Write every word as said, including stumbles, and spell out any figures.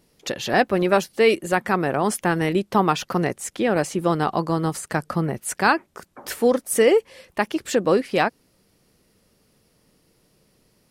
Szczerze, ponieważ tutaj za kamerą stanęli Tomasz Konecki oraz Iwona Ogonowska-Konecka, twórcy takich przebojów jak